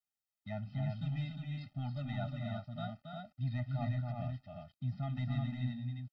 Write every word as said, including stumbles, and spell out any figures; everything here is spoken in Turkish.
Yani sonuçta bir sporda veya hayatta bir rekabet var. İnsan bedeninin